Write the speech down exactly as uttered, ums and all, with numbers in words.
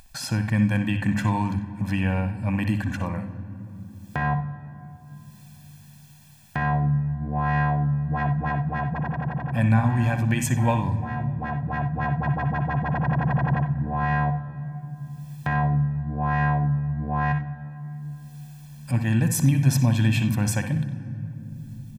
so it can then be controlled via a MIDI controller. And now we have a basic wobble. Okay, let's mute this modulation for a second.